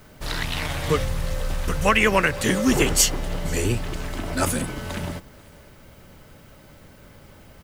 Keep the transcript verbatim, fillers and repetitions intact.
But, but what do you want to do with it? Me? Nothing.